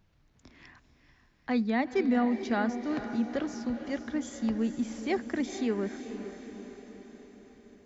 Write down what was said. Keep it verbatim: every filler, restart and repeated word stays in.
а я тебя участвует итр супер красивый из всех красивых